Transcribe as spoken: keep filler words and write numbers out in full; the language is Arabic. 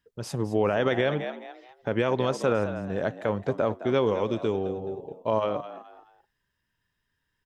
مثلا بيبقوا لعيبه جامد، فبياخدوا مثلا اكونتات او كده ويقعدوا تو- اه